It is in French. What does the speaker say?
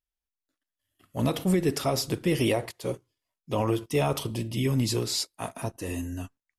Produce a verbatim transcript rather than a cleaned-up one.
On a trouvé des traces de périacte dans le théâtre de Dionysos à Athènes.